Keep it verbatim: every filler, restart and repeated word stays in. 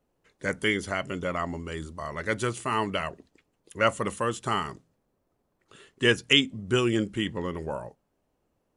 that things happen that I'm amazed by. Like I just found out that for the first time, there's eight billion people in the world.